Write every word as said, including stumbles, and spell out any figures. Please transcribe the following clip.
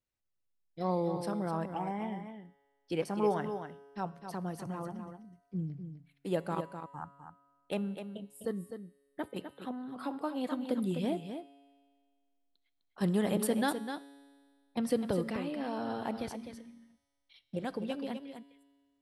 Ồ, xong rồi. À, chị đẹp xong luôn rồi. Không, xong rồi, xong lâu lắm. Ừ. Bây giờ còn em em em xin Đất Việt không không có nghe thông tin gì hết. Hình như là em xin đó. Em xin từ cái uh, anh trai xanh. Thì nó cũng giống như anh